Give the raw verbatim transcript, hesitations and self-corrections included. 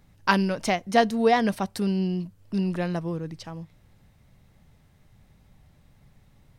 hanno, cioè già due hanno fatto un, un gran lavoro, diciamo.